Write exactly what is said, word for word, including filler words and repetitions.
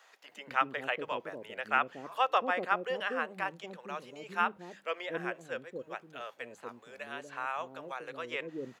จริงๆครับใครๆก็บอกแบบนี้นะครับข้อต่อไปครับเรื่องอาหารการกินของเราที่นี่ครับเรามีอาหารเสิร์ฟให้คุณวัดเอ่อเป็นสามมื้อนะฮะเช้ากลางวันแล้วก็เย็น